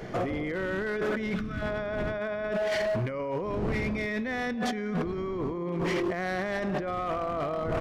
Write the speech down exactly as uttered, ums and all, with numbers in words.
the earth be glad, knowing an end to gloom and dark.